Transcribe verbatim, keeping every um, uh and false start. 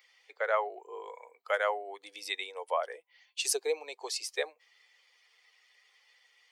care au, care au o divizie de inovare și să creăm un ecosistem